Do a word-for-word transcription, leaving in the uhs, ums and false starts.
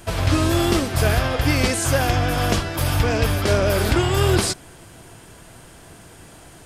Ku tak bisa menerus